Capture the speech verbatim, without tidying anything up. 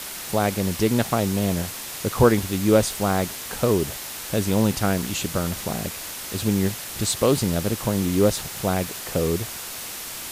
flag in a dignified manner according to the U S flag code. That's the only time you should burn a flag, is when you're disposing of it according to the U S flag code.